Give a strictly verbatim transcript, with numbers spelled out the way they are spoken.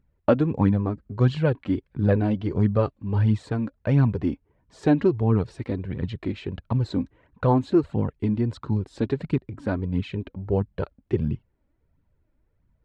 ꯑꯗꯨꯝ ꯑꯣꯏꯅꯃꯛ ꯒꯨꯖꯔꯥꯠꯀꯤ ꯂꯅꯥꯏꯒꯤ ꯑꯣꯏꯕ ꯃꯍꯩꯁꯪ ꯑꯌꯥꯝꯕꯗꯤ central board of secondary education ꯑꯃꯁꯨꯡ council four Indian school certificate examination ꯕꯣꯔꯗꯇ ꯇꯤꯜꯂꯤ꯫